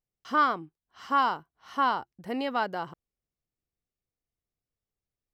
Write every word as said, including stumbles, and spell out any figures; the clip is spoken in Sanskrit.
हां, हा, हा, धन्यवादाः।